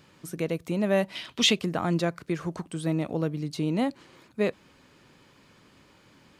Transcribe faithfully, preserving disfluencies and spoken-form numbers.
gerektiğini ve bu şekilde ancak bir hukuk düzeni olabileceğini ve